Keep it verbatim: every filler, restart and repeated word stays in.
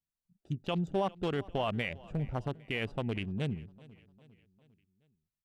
기점 소확도를 포함해 총 다섯 개의 섬을 잇는